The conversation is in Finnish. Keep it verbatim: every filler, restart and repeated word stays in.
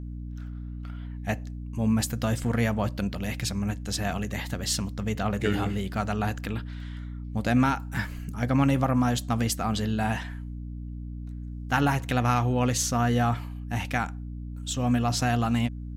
Et mun mielestä toi Furia-voitto nyt oli ehkä semmoinen, että se oli tehtävissä, mutta Vita oli Kyllä. ihan liikaa tällä hetkellä. Mutta en mä, aika moni varmaan just Navista on silleen tällä hetkellä vähän huolissaan ja ehkä Suomi-laseella, niin